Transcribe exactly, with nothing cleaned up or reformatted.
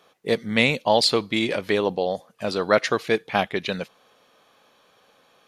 It may also be available as a retrofit package in the future.